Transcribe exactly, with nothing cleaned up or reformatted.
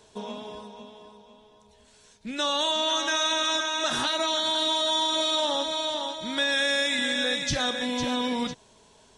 نانم حرام میل کبود